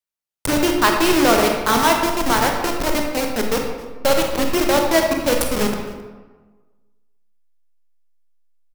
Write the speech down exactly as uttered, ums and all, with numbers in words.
যদি হাতির লড়াই আমার জন্য মারাত্মকভাবে শেষ হতো তবে ক্ষতি লজ্জা কিসের ছিল।